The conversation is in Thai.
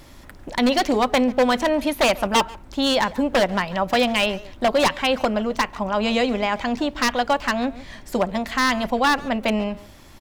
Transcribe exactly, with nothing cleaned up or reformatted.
อันนี้ก็ถือว่าเป็นโปรโมชั่นพิเศษสำหรับที่เพิ่งเปิดใหม่เนาะเพราะยังไงเราก็อยากให้คนมารู้จักของเราเยอะๆอยู่แล้วทั้งที่พักแล้วก็ทั้งสวนข้างๆเนี่ยเพราะว่ามันเป็น